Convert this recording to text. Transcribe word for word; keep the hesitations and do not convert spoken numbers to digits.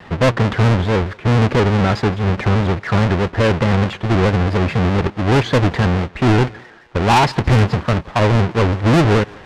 book in terms of communicating a message, in terms of trying to repair damage to the organization. He made it worse every time he appeared. The last appearance in front of Parliament was we were